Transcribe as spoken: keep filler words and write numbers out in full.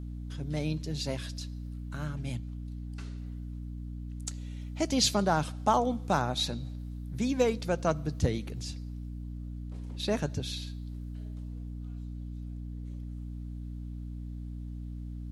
Gemeente zegt amen. Het is vandaag Palmpasen. Wie weet wat dat betekent? Zeg het eens.